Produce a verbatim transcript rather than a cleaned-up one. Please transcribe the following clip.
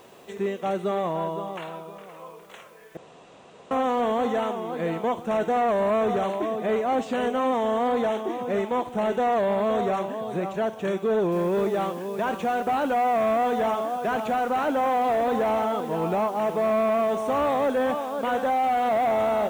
قضا ای مقتدایم ای آشنایم ای مقتدایم ذکرت که گویم در کربلایم در کربلایم مولا ابا صالح مدد